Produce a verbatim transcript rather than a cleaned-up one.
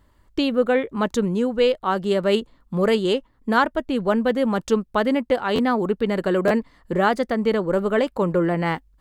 தீவுகள் மற்றும் நியுவே ஆகியவை முறையே நாற்பத்தி ஒன்பது மற்றும் பதினெட்டு ஐ நா உறுப்பினர்களுடன் இராஜதந்திர உறவுகளைக் கொண்டுள்ளன.